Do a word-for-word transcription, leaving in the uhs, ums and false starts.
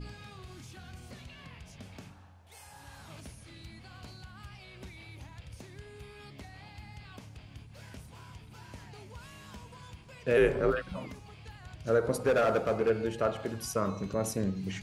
É, ela, ela é considerada padroeira do estado do Espírito Santo. Então, assim, os